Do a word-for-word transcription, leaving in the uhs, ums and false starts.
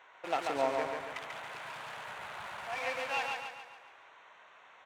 Not too long ago.